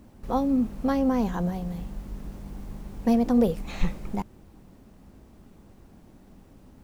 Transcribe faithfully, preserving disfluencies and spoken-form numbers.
อ๋อไม่ไม่ค่ะไม่ไม่ไม่ไม่ต้องเบรก